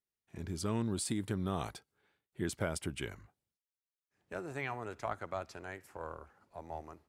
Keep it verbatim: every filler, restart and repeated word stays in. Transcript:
and his own received him not. Here's Pastor Jim. The other thing I want to talk about tonight for a moment